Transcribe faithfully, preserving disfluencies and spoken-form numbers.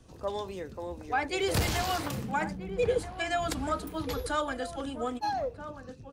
Come over here. Come over here. Why did he say there was? Why did he say there was multiple Mattel when there's only one?